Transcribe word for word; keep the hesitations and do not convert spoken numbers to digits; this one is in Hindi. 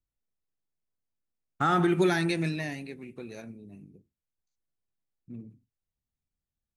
हाँ बिल्कुल आएंगे, मिलने आएंगे, बिल्कुल यार मिलने आएंगे। हम्म।